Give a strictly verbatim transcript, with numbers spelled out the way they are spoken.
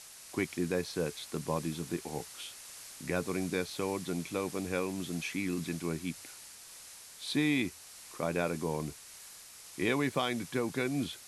Quickly they searched the bodies of the orcs, gathering their swords and cloven helms and shields into a heap. "See," cried Aragorn, "here we find tokens